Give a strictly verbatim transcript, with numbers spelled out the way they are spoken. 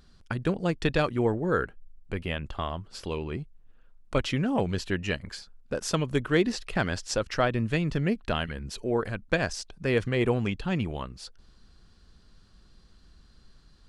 "I don't like to doubt your word," began Tom slowly, "but you know, Mister Jenks, that some of the greatest chemists have tried in vain to make diamonds, or, at best, they have made only tiny ones."